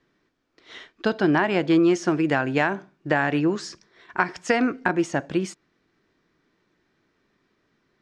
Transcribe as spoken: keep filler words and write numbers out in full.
Toto nariadenie som vydal ja, Darius, a chcem, aby sa prísne